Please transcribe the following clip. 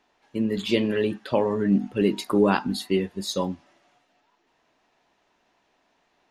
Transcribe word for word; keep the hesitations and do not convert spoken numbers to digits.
in the generally tolerant political atmosphere of the song.